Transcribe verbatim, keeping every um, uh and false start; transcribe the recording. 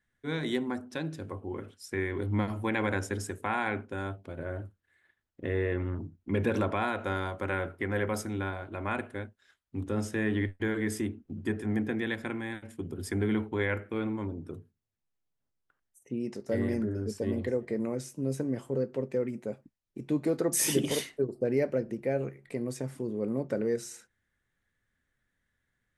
y es más chancha para jugar. Se- es más buena para hacerse faltas, para eh, meter la pata, para que no le pasen la, la marca. Entonces yo creo que sí, yo también tendría a alejarme del fútbol, siendo que lo jugué harto en un momento. Sí, Eh, totalmente. pero Yo también sí. creo que no es, no es el mejor deporte ahorita. ¿Y tú qué otro Sí. deporte te gustaría practicar que no sea fútbol, ¿no? Tal vez.